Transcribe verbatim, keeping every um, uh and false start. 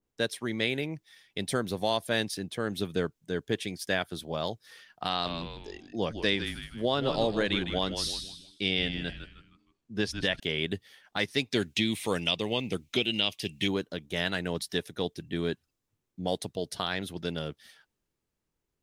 that's remaining in terms of offense, in terms of their, their pitching staff as well. Um, uh, look, look, they've, they've won, won already, already once, once in, in this, this decade. I think they're due for another one. They're good enough to do it again. I know it's difficult to do it multiple times within a